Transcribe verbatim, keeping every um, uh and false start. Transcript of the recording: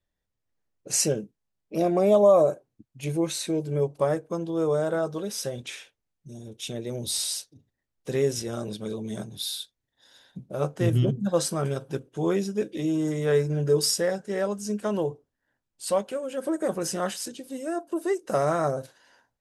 Assim, minha mãe, ela divorciou do meu pai quando eu era adolescente, né? Eu tinha ali uns treze anos, mais ou menos. Ela teve um Uhum. relacionamento depois e, de- e aí não deu certo e aí ela desencanou. Só que eu já falei com ela, eu falei assim, eu acho que você devia aproveitar.